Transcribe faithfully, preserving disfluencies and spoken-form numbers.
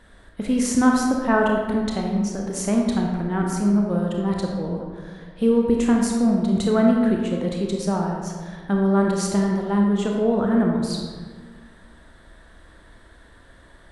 If he snuffs the powder it contains, at the same time pronouncing the word Matterhorn, he will be transformed into any creature that he desires, and will understand the language of all animals.